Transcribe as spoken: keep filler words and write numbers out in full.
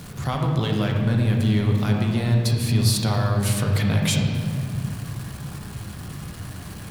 Probably like many of you, I began to feel starved for connection.